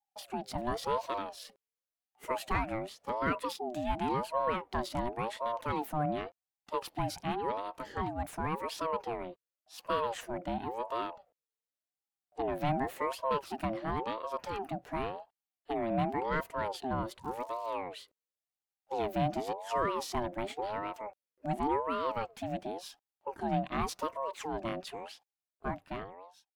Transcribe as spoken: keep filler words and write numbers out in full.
streets of Los Angeles. For starters, the largest Dia de los Muertos celebration in California takes place annually at the Hollywood Forever Cemetery, Spanish for Day of the Dead. The November first Mexican holiday is a time to pray and remember loved ones lost over the years. The event is a curious celebration, however, with an array of activities, including Aztec ritual dancers, art galleries,